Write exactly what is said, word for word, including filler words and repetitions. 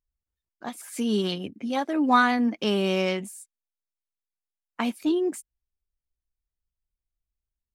Let's see. The other one is, I think